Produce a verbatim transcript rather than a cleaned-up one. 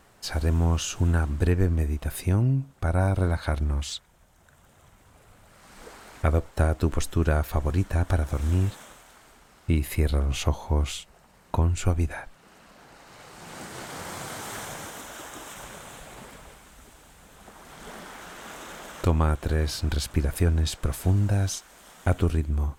Haremos una breve meditación para relajarnos. Adopta tu postura favorita para dormir y cierra los ojos con suavidad. Toma tres respiraciones profundas a tu ritmo.